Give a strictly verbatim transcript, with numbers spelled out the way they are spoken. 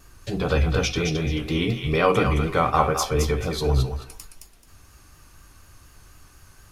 der dahinterstehenden Idee mehr oder weniger arbeitsfähige Personen.